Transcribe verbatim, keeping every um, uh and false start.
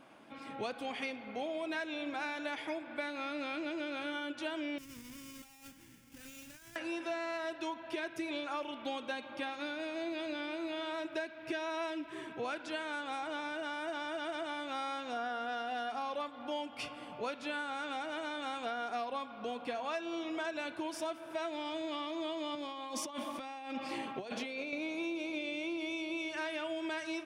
وتحبون المال حبا جما إذا دكت الأرض دكا دكا وجاء ربك وجاء ربك والملك صفا صفا وجيء يومئذ